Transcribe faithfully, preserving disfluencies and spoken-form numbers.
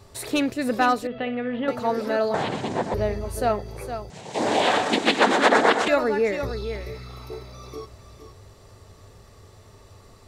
Just came through the Bowser thing. There was no common medal over there. So, so. Over here. Over here.